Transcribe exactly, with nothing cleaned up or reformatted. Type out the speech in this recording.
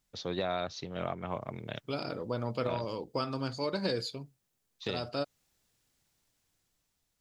Eso ya sí me va mejor. me- Claro, bueno, ah, pero cuando mejores eso, sí, trata